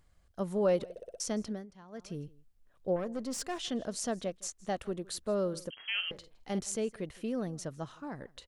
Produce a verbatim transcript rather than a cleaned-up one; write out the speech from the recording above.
Avoid sentimentality or the discussion of subjects that would expose the private and sacred feelings of the heart.